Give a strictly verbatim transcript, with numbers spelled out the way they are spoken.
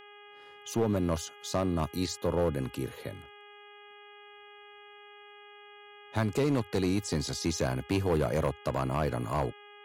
Suomennos Sanna Isto Rodenkirchen. Hän keinotteli itsensä sisään pihoja erottavan aidan auki.